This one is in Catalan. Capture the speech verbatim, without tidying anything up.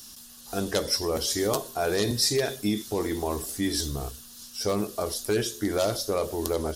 Encapsulació, herència i polimorfisme són els tres pilars de la programació.